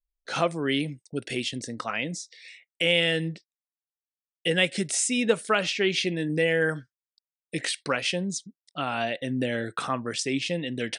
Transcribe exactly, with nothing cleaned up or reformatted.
recovery with patients and clients. And, and I could see the frustration in their expressions, uh, in their conversation, in their